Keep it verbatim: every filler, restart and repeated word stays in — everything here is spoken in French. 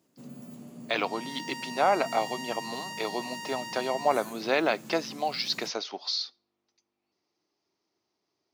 Elle relie Épinal à Remiremont et remontait antérieurement la Moselle quasiment jusqu'à sa source.